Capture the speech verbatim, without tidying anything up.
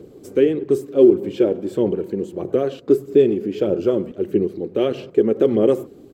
قسطين، قسط أول في شهر ديسمبر ألفين وسبعطاش، قسط ثاني في شهر جانفي ألفين وثمنطاش. كما تم رصد